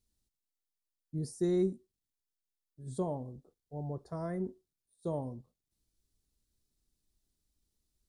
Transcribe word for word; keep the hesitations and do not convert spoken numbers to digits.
You say Zong. One more time. Zong.